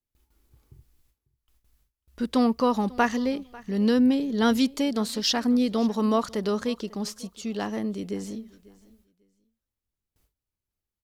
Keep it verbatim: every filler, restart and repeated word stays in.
Peut-on encore en parler, le nommer, l'inviter dans ce charnier d'ombre morte et dorée qui constitue l'arène des désirs?